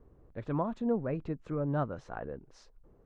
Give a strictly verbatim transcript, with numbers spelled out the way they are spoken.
Doctor Martineau waited through another silence.